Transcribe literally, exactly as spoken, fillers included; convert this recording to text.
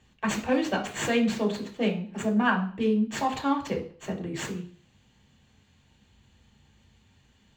I suppose that's the same sort of thing as a man being soft-hearted, said Lucy.